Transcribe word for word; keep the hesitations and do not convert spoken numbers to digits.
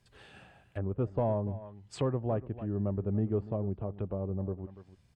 And with this song, sort of like if you remember the Migos song we talked about a number of weeks